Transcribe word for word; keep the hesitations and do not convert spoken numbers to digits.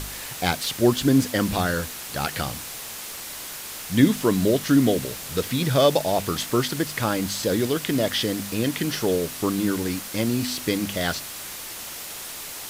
at sportsmans empire dot com. New from Moultrie Mobile, the Feed Hub offers first-of-its-kind cellular connection and control for nearly any spin cast